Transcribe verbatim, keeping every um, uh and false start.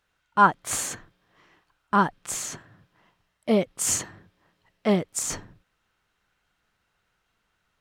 uts, uts, its, its.